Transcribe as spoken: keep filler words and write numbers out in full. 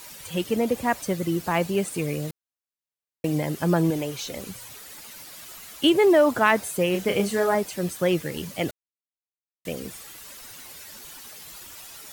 taken into captivity by the Assyrians, them among the nations. Even though God saved the Israelites from slavery and things,